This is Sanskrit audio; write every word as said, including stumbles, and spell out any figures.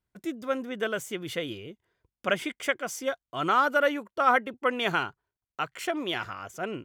प्रतिद्वन्द्विदलस्य विषये प्रशिक्षकस्य अनादरयुक्ताः टिप्पण्यः अक्षम्याः आसन्।